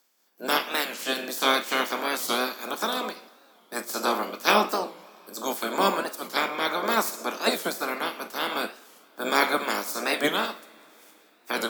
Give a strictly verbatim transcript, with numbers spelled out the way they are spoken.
not mentioned besides Shach HaMaaseh and a Chanami. It's a davar metaltal, it's good for a moment, it's metam magav masa, but eifers that are not metam the magav masa, maybe not. For the